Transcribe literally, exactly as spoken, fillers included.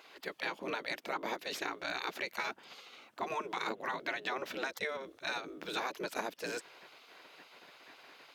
ኢትዮጵያ ሆና በኤርትራ በሀፈሻ በአፍሪካ ከምኡውን ብኣህጉራዊ ደረጃ እውን ፍላጥ እዩ ብዙሓት መፅሓፍቲ